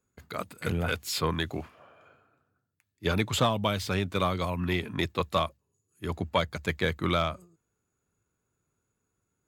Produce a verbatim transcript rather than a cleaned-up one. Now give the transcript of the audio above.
että et se on niinku, ja niin kuin Saalbaissa, Hinterlagalm, niin, niin tota, joku paikka tekee kyllä